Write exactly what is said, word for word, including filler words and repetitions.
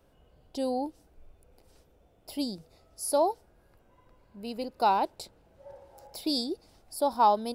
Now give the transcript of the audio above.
two, three. So we will cut three. So how many